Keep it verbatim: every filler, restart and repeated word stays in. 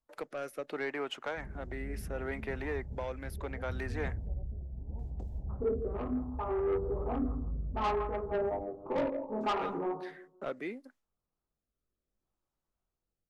आपका पास्ता तो रेडी हो चुका है, अभी सर्विंग के लिए एक बाउल में इसको निकाल लीजिए। अभी